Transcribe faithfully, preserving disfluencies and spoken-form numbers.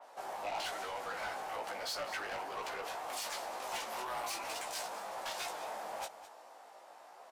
I'll scoot over and open this up to have a little bit of room.